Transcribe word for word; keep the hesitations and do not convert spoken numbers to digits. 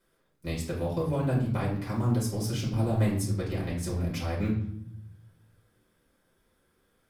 Nächste Woche wollen dann die beiden Kammern des russischen Parlaments über die Annexion entscheiden.